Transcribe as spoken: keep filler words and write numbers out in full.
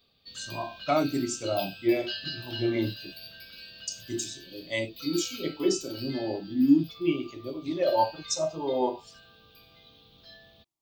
Sono tanti ristoranti, eh, ovviamente, che ci sono dei etnici e questo è uno degli ultimi che devo dire ho apprezzato